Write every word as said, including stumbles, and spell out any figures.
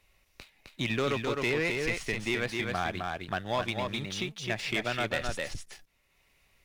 Il loro, Il loro potere, potere si estendeva sui mari, mari, ma nuovi, ma nuovi nemici, nemici nascevano ad est. Ad est.